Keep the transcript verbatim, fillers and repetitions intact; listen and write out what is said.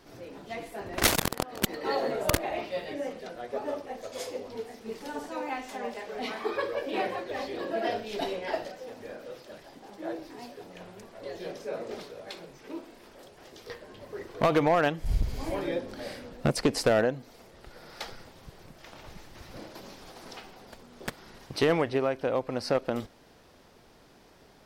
Next Sunday. Oh, okay. I got the, got the little one. Oh, sorry, I started that right. Yeah, okay. Well, good morning. Good morning. Let's get started. Jim, would you like to open us up in